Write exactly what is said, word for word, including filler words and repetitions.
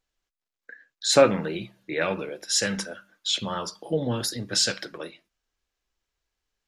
Suddenly, the elder at the center smiles almost imperceptibly.